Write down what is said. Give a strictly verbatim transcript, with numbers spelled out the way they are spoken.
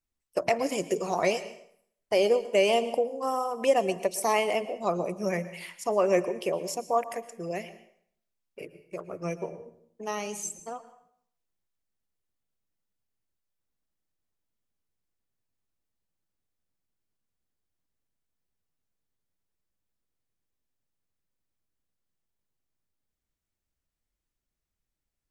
Kiểu em có thể tự hỏi ấy. Tại lúc đấy em cũng ờ, biết là mình tập sai, em cũng hỏi mọi người, xong mọi người cũng kiểu support các thứ ấy. Kiểu mọi người cũng nice đó.